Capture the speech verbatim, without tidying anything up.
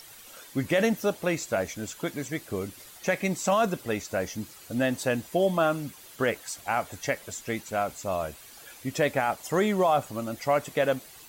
We'd get into the police station as quickly as we could, check inside the police station, and then send four-man bricks out to check the streets outside. You take out three riflemen and try to get them